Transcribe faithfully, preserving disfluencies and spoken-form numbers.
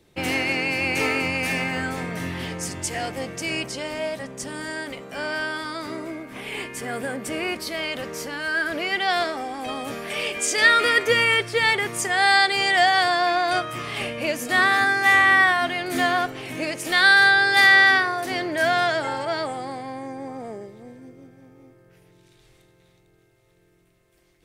So tell the D J to turn it up. Tell the D J to turn it up. Tell the D J to turn it up. It's not loud enough. It's not loud enough.